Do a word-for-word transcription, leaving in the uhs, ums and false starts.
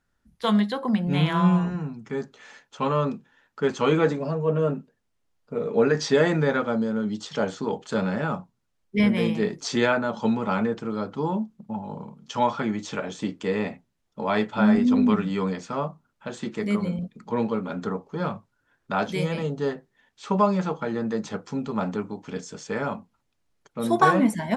점이 조금 있네요. 음, 그, 저는, 그, 저희가 지금 한 거는, 그, 원래 지하에 내려가면은 위치를 알 수가 없잖아요. 근데 네네. 이제 지하나 건물 안에 들어가도, 어, 정확하게 위치를 알 수 있게 와이파이 정보를 음, 이용해서 할 수 있게끔 네네. 그런 걸 만들었고요. 나중에는 네네. 이제 소방에서 관련된 제품도 만들고 그랬었어요. 그런데, 소방회사요?